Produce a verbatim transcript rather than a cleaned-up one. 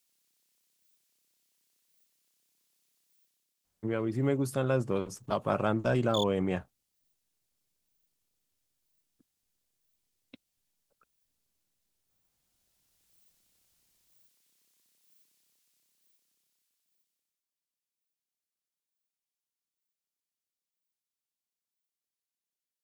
Y a mí sí me gustan las dos, la parranda y la bohemia.